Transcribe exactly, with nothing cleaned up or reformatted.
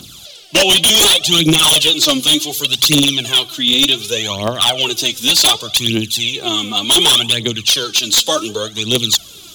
But we do like to acknowledge it, and so I'm thankful for the team and how creative they are. I want to take this opportunity. Um, uh, my mom and dad go to church in Spartanburg. They live in